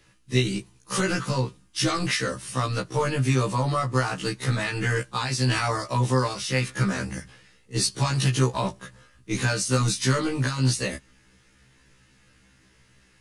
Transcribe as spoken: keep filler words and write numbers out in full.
the critical juncture from the point of view of Omar Bradley, Commander Eisenhower, overall Chief Commander, is Ponte du Hoc, because those German guns there,